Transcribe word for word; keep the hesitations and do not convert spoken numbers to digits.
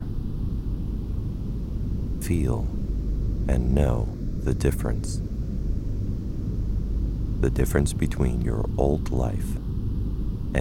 Feel and know the difference. The difference between your old life